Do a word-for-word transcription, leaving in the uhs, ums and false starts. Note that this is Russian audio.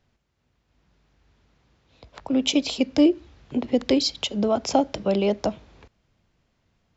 включить хиты две тысячи двадцатого лета